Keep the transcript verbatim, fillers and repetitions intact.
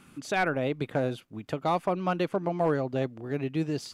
Saturday because we took off on Monday for Memorial Day. We're going to do this